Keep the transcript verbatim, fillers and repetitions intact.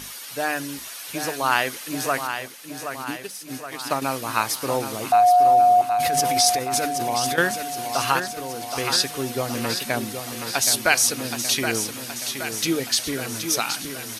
then he's alive, and he's like, he's like, he's like, your son out of the hospital, right? Hospital, because if he stays any longer, the hospital is basically going to make him a specimen to do experiments on.